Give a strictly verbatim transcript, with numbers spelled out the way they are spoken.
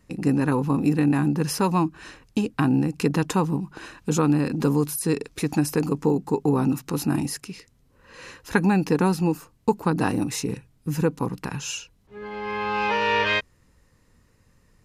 generałową Irenę Andersową i Annę Kiedaczową, żonę dowódcy piętnastego Pułku Ułanów Poznańskich. Fragmenty rozmów układają się w reportaż.